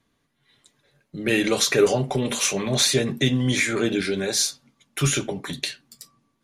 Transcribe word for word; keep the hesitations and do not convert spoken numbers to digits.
Mais lorsqu'elle rencontre son ancienne ennemie jurée de jeunesse, tout se complique.